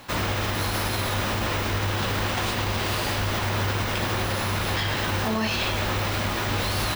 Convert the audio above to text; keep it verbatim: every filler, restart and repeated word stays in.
โอ้ย